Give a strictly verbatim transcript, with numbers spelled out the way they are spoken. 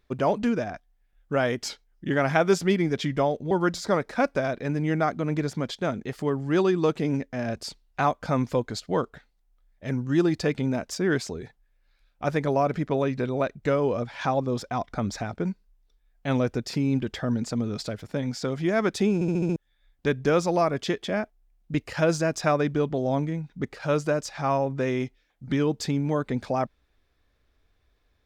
But don't do that, right? You're going to have this meeting that you don't, or we're just going to cut that, and then you're not going to get as much done. If we're really looking at outcome-focused work and really taking that seriously, I think a lot of people need to let go of how those outcomes happen and let the team determine some of those types of things. So if you have a team that does a lot of chit-chat, because that's how they build belonging, because that's how they build teamwork and collaboration,